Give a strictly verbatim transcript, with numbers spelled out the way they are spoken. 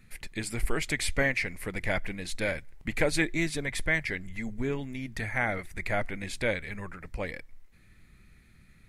is the first expansion for The Captain is Dead. Because it is an expansion, you will need to have The Captain is Dead in order to play it.